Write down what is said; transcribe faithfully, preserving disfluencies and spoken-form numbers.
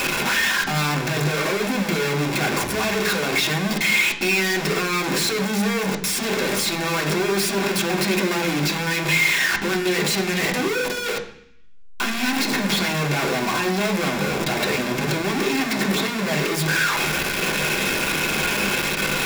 Uh, but they're over there. We've got quite a collection. And um, so these little snippets, you know, like the little snippets won't take a lot of your time. One minute, two minutes. I have to complain about Rumble. I love Rumble, Doctor Hill, but the one that you have to complain about is